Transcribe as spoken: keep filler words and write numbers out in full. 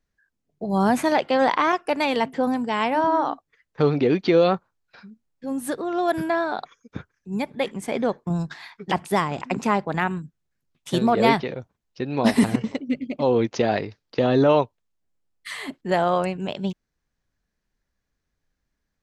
Ủa sao lại kêu là ác? Cái này là thương em gái đó. Thương dữ chưa? Thương dữ luôn đó. Nhất định sẽ được ừ, đặt giải anh trai của năm. chín Thương một dữ nha. chưa? Chín một hả? Ôi trời, chơi luôn. Rồi mẹ mình